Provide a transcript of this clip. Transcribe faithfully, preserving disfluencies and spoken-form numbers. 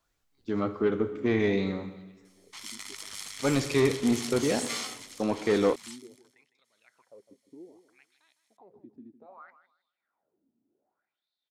Yo me acuerdo que, bueno, es que mi historia, como que lo...